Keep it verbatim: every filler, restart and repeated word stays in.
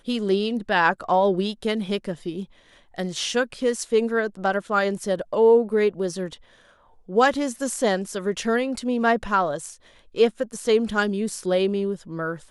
He leaned back, all weak and hiccupy, and shook his finger at the butterfly and said, "O great wizard, what is the sense of returning to me my palace, if at the same time you slay me with mirth?"